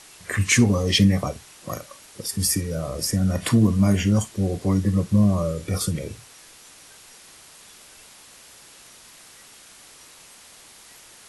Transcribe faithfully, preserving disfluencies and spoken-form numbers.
culture euh, générale. Voilà, parce que c'est euh, c'est un atout euh, majeur pour pour le développement euh, personnel.